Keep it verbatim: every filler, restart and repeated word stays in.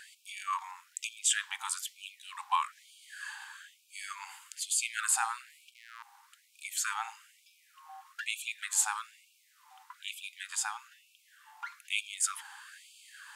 um, the Easter egg because it's being good about um, so C minus seven, F seven, B fleet major seven, E fleet major seven, A major seven.